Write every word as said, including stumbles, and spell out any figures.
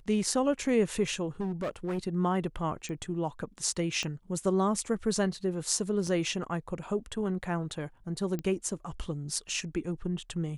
The solitary official who but waited my departure to lock up the station was the last representative of civilization I could hope to encounter until the gates of Uplands should be opened to me.